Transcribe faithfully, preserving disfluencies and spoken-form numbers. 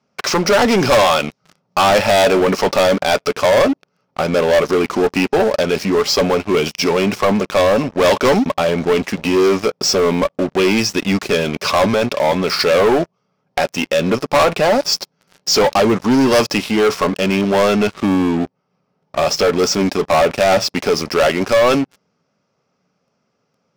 From Dragon Con! I had a wonderful time at the con. I met a lot of really cool people, and if you are someone who has joined from the con, welcome. I am going to give some ways that you can comment on the show at the end of the podcast. So I would really love to hear from anyone who uh, started listening to the podcast because of Dragon Con.